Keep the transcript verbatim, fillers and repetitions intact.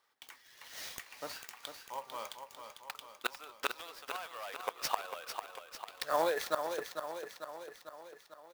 What? What? What? What? What? What? There's a, there's another survivor icon that's highlights, highlights, highlights. No, it's not, it's not, it's not, it's not, it's not.